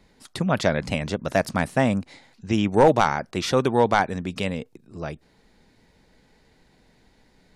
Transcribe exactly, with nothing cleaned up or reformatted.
too much on a tangent, but that's my thing. The robot, they showed the robot in the beginning, like,